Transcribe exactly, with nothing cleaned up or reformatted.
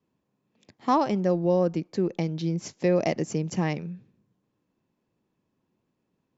how in the world did two engines fail at the same time